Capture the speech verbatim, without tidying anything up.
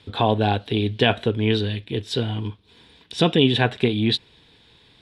call that the depth of music. It's um, something you just have to get used to.